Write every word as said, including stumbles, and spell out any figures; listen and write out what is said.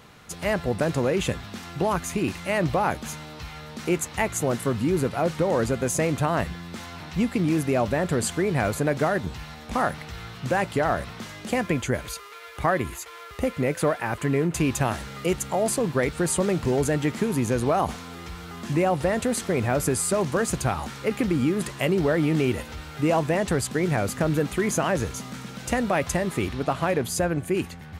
ample ventilation, blocks heat and bugs. It's excellent for views of outdoors at the same time. You can use the Alvantor screen house in a garden, park, backyard, camping trips, parties, picnics, or afternoon tea time. It's also great for swimming pools and jacuzzis as well. The Alvantor screen house is so versatile, it can be used anywhere you need it. The Alvantor screen house comes in three sizes: ten by ten feet with a height of seven feet,